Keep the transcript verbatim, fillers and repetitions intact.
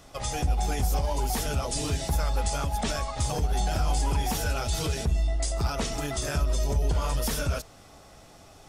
Up in the place I always said I wouldn't. Time to bounce back and hold it down when they said I couldn't. I done went down the road, mama said I